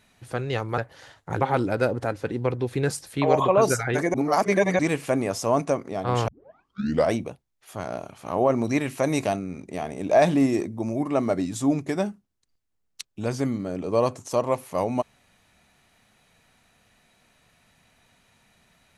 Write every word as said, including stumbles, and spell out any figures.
الفني عامة على راحة الأداء بتاع الفريق، برضو في ناس في هو برضو كذا خلاص انت لعيب. كده معاك كده المدير الفني، اصل هو انت يعني مش اه لعيبه. ف... فهو المدير الفني كان يعني الاهلي الجمهور لما بيزوم كده لازم الاداره تتصرف، فهم